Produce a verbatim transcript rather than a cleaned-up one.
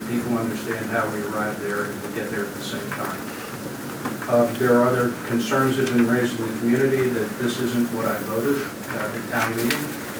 People understand how we arrive there and we get there at the same time. Uh, there are other concerns that have been raised in the community that this isn't what I voted at the town meeting.